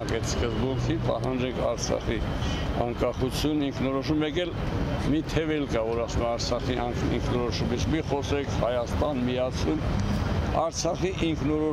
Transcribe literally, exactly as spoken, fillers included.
Այդ սկզբունքի պահանջենք Արցախի անկախություն, ինքնորոշում եկել մի թեվել կա, որ ասում է Արցախի ինքնորոշումից մի խոսեք Հայաստան միացում, Արցախի ինքնորոշում